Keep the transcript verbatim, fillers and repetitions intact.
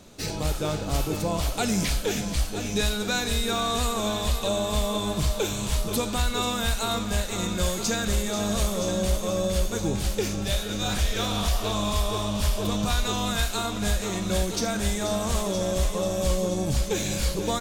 مدد ابوبا علی دلبری ها تو بنای امن این نوکری ها بگو دلبری ها تو بنای امن این نوکری ها